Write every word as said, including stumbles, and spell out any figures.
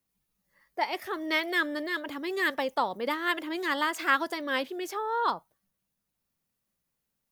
แต่ไอ้คำแนะนำนั้นน่ะ มันทำให้งานไปต่อไม่ได้ มันทำให้งานล่าช้า เข้าใจไหม? พี่ไม่ชอบ